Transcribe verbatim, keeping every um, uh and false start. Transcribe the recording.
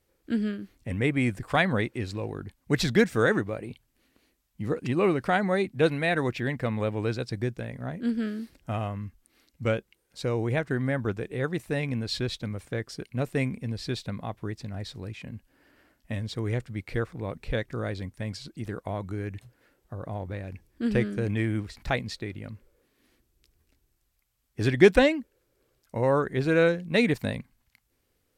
Mm-hmm. And maybe the crime rate is lowered, which is good for everybody. You, you lower the crime rate, doesn't matter what your income level is, that's a good thing, right? Mm-hmm. Um, but so we have to remember that everything in the system affects it. Nothing in the system operates in isolation. And so we have to be careful about characterizing things as either all good or all bad. Mm-hmm. Take the new Titan Stadium. Is it a good thing or is it a negative thing?